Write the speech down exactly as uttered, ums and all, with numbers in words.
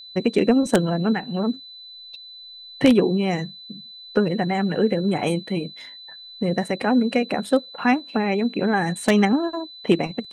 Thì cái chữ cắm sừng là nó nặng lắm. Thí dụ nha, tôi nghĩ là nam nữ đều vậy, thì người ta sẽ có những cái cảm xúc thoáng qua giống kiểu là say nắng á, thì bạn